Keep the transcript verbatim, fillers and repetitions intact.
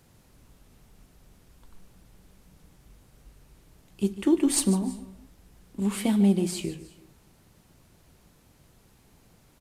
Et tout doucement, vous fermez les yeux.